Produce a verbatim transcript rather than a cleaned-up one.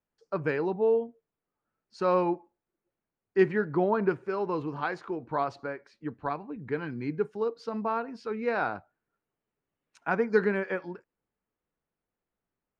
available. So if you're going to fill those with high school prospects, you're probably going to need to flip somebody. So yeah, I think they're going to